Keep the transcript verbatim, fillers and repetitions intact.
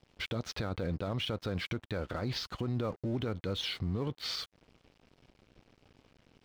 Staatstheater in Darmstadt sein Stück Der Reichsgründer oder das Schmürz.